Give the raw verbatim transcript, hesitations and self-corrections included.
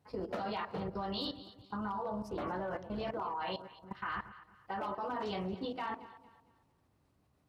ถือเราอยากเรียนตัวนี้น้องๆลงสีมาเลยให้เรียบร้อยนะคะแล้วเราก็มาเรียนวิธีการ